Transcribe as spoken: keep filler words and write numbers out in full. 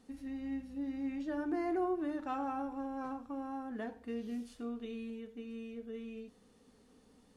Vu, vu, jamais l'on verra la queue d'une souris, ri, ri.